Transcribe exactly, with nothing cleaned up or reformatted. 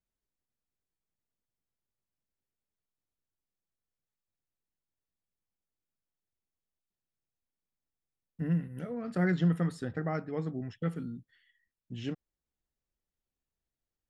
امم هو انسب حاجه الجيم فاهم، بس محتاج بقى تواظب، والمشكله في الجيم.